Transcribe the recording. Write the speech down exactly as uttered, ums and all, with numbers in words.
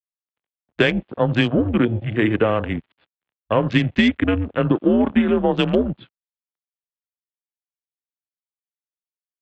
Denkt aan zijn wonderen die hij gedaan heeft, aan zijn tekenen en de oordelen van zijn mond.